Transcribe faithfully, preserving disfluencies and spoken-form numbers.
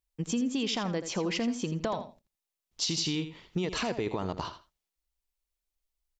经济上的求生行动。七七，你也太悲观了吧。